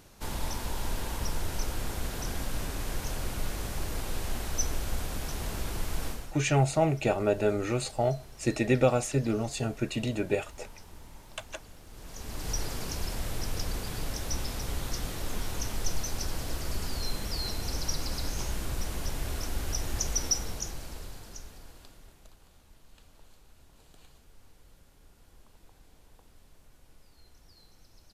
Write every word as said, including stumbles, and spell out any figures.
Couchaient ensemble car madame Josserand s'était débarrassée de l'ancien petit lit de Berthe.